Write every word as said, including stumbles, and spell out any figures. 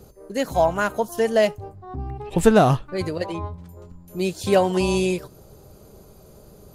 ได้ของมาครบเซตเลยครบเซตเหรอเฮ้ยถือว่าดีมีเคียวมี